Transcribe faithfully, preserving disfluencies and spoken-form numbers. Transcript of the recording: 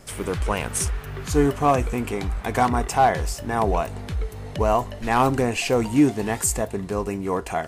for their plants. So you're probably thinking, I got my tires, now what? Well, now I'm going to show you the next step in building your tire